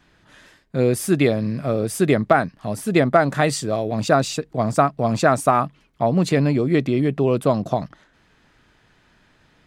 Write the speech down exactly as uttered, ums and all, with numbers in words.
呃四点呃四点半，好四点半开始哦，往下往上往下杀，好，目前呢有越跌越多的状况。